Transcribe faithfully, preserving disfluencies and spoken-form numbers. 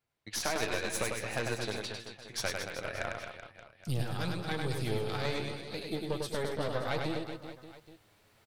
excited at it. It's like the hesitant excitement that I have. Yeah, I'm, I'm with you. I, it looks very clever. I did